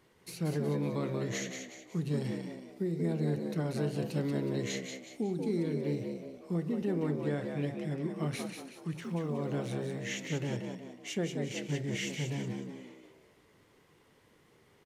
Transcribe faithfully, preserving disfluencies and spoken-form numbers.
Szeregomban is, ugye, még előtte az egyetemen is úgy élni, hogy ide mondják nekem azt, hogy hol van az ő Istene, segíts meg Istenem.